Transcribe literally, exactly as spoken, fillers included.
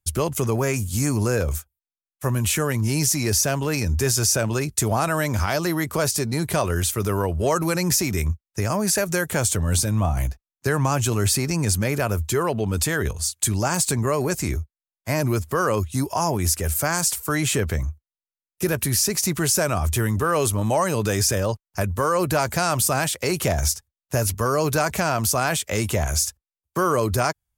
It's built for the way you live. From ensuring easy assembly and disassembly to honoring highly requested new colors for their award-winning seating, they always have their customers in mind. Their modular seating is made out of durable materials to last and grow with you. And with Burrow, you always get fast, free shipping. Get up to sixty percent off during Burrow's Memorial Day sale at burrow.com slash ACAST. That's burrow.com slash ACAST. Burrow.